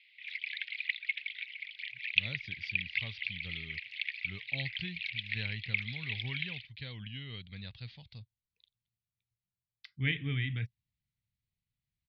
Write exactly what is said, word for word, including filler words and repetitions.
Ouais, c'est une phrase qui va le, le hanter véritablement, le relier en tout cas au lieu de manière très forte. Oui, oui, oui. Bah...